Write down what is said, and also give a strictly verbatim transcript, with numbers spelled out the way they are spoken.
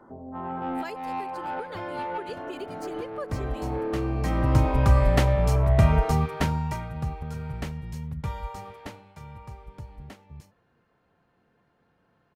వైద్య ఖర్చులకు నాకు ఇప్పుడే తిరిగి చెల్లింపు వచ్చింది.